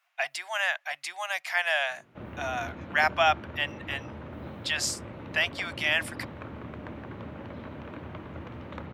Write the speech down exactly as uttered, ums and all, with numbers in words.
I do want to I do want to kind of uh, wrap up and, and just thank you again for